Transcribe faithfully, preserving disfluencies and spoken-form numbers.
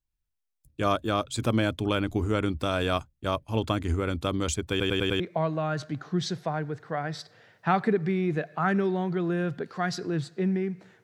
Ja, ja sitä meidän tulee niin kuin hyödyntää ja, ja halutaankin hyödyntää myös sitten. Our lives be crucified with Christ. How could it be that I no longer live, but Christ that lives in me?